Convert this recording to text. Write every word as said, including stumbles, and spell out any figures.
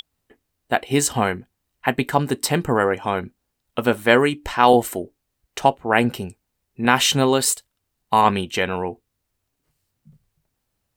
that his home had become the temporary home of a very powerful, top-ranking nationalist army general.